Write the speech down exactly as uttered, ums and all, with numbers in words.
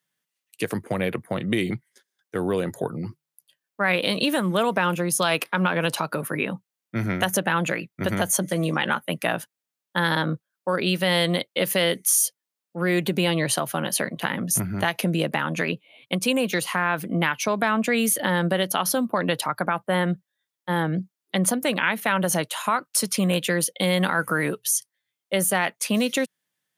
get from point A to point B. They're really important. Right. And even little boundaries like, I'm not going to talk over you. Mm-hmm. That's a boundary, but mm-hmm. that's something you might not think of. Um, or even if it's rude to be on your cell phone at certain times, mm-hmm. that can be a boundary. And teenagers have natural boundaries, um, but it's also important to talk about them. Um, and something I found as I talked to teenagers in our groups is that teenagers